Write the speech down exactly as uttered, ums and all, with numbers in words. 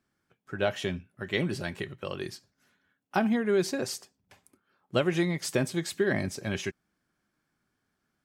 production, or game design capabilities, I'm here to assist. Leveraging extensive experience and a strategic